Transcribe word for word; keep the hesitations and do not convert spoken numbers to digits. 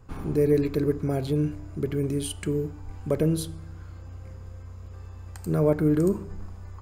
there is a little bit margin between these two buttons. Now what we'll do,